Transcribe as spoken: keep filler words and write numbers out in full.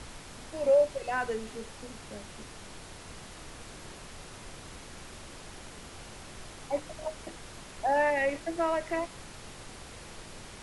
Furou o telhado, a gente viu tudo certo. Aí você fala, é, aí você fala, cara.